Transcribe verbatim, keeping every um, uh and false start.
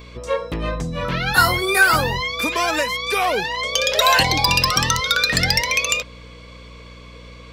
Oh no! Come on, let's go! Run!